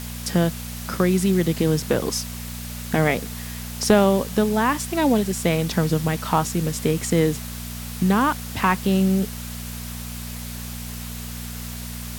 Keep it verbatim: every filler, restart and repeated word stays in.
to crazy, ridiculous bills. All right. So the last thing I wanted to say in terms of my costly mistakes is not packing